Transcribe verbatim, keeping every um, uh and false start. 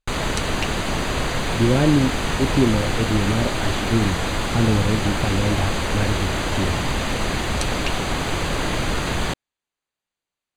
Diwali itimo e dwe mar Ashvin kaluwore gi kalenda mar Jokristo.